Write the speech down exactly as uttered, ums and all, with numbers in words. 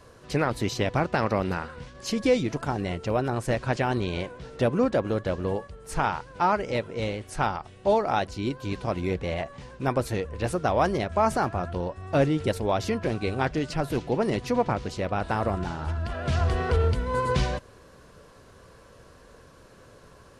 지난 수시에 발당로나 치계 유족하네 저와 낭세 가자니 더블유 더블유 더블유 차 알에프에이 차 오르지 디토리에베 넘버 삼 레서다와네 바산파도 어리게서 워싱턴게 나주 차수 고번에 주바파도 셰바 당로나